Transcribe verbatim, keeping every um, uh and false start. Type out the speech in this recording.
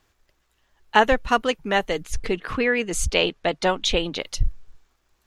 Other public methods could query the state but don't change it.